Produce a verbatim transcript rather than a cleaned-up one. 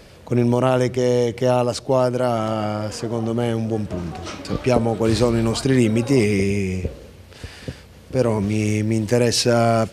Con il morale che, che ha la squadra, secondo me è un buon punto. Sappiamo quali sono i nostri limiti, però mi, mi interessa